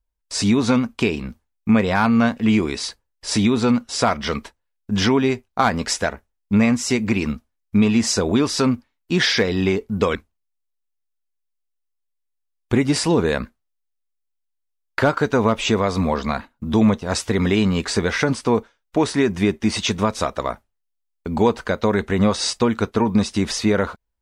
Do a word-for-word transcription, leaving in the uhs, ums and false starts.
Сьюзен Кейн, Марианна Льюис, Сьюзен Сарджент, Джули Аникстер, Нэнси Грин, Мелисса Уилсон и Шелли Доль. Предисловие. Как это вообще возможно, думать о стремлении к совершенству после две тысячи двадцатого? Год, который принес столько трудностей в сферах